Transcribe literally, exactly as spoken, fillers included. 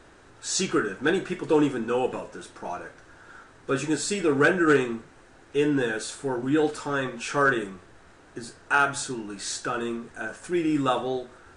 secretive. Many people don't even know about this product. But you can see the rendering in this for real-time charting is absolutely stunning at a three D level.